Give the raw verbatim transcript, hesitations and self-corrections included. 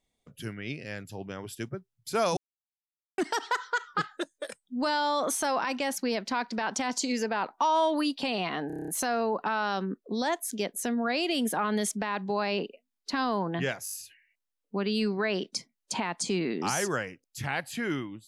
to me and told me I was stupid. So. Well, so I guess we have talked about tattoos about all we can. So um, let's get some ratings on this bad boy. Tone. Yes. What do you rate tattoos? I rate tattoos